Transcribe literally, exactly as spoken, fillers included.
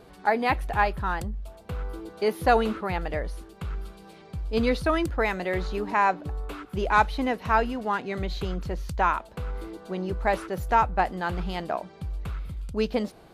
Our next icon is sewing parameters. In your sewing parameters, you have the option of how you want your machine to stop when you press the stop button on the handle. We can